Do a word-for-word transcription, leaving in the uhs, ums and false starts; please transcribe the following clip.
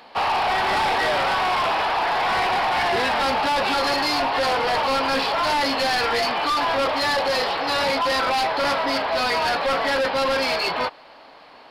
Il vantaggio dell'Inter con Schneider in contropiede, Schneider ha trafitto il portiere Pavarini.